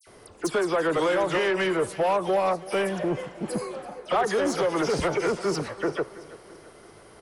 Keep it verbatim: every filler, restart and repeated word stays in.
It tastes like a glaze. Y'all gave me the Farquhar thing. I'll give you some of this. This is good.